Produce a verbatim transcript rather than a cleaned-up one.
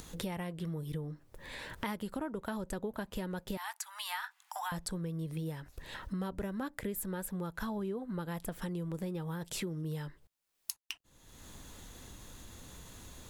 kĩa rangi mũirũ. Angĩkorwo ndũkahota gũka kĩama kĩa atumia, ũgatũmenyithia. Mambura ma Christmas mwaka ũyũ magatabanio mũthenya wa Kiumia.